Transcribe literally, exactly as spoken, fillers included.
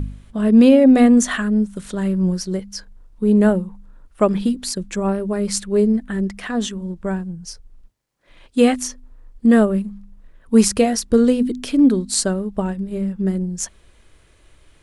By mere men's hands the flame was lit, we know, from heaps of dry waste whin and casual brands. Yet, knowing, we scarce believe it kindled so by mere men's.